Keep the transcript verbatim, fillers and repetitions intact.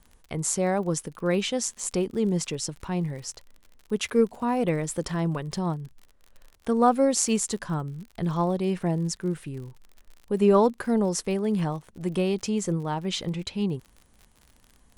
and Sarah was the gracious, stately mistress of Pinehurst, which grew quieter as the time went on. The lovers ceased to come, and holiday friends grew few. With the old colonel's failing health, the gaieties and lavish entertaining